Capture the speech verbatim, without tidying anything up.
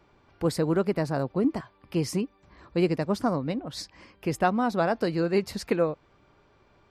Pues seguro que te has dado cuenta que sí. Oye, que te ha costado menos, que está más barato. Yo, de hecho, es que lo...